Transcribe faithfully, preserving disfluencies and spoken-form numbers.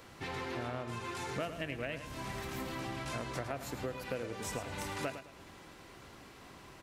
Um, well, anyway, uh, perhaps it works better with the slides. But